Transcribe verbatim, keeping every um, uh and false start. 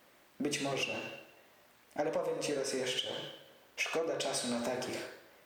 Być może, ale powiem Ci raz jeszcze, szkoda czasu na takich,